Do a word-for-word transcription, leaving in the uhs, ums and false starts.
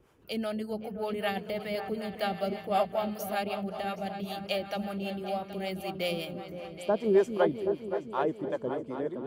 ino niguo kuburira ndebe kunyita mbaru kwa kwa Musalia Mudavadi eta munini wa president. Starting next Friday, I Peter Kariuki